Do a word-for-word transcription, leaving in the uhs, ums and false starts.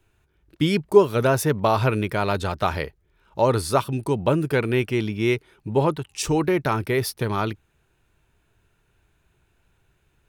پیپ کو غدہ سے باہر نکالا جاتا ہے اور زخم کو بند کرنے کے لیے بہت چھوٹے ٹانکے استعمال